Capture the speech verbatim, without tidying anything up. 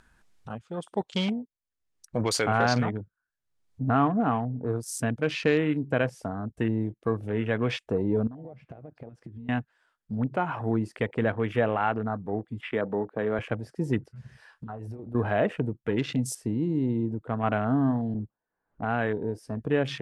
Aí foi aos pouquinhos. Com você não foi Ah, assim, não? amigo. Não, não. Eu sempre achei interessante, provei, já gostei. Eu não gostava daquelas que vinha muito arroz, que é aquele arroz gelado na boca, enchia a boca, aí eu achava esquisito. Mas do, do resto, do peixe em si, do camarão, ah, eu, eu sempre achei